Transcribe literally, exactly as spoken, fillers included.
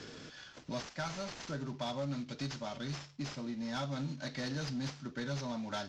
Les cases s'agrupaven en petits barris i s'alineaven aquelles més properes a la muralla.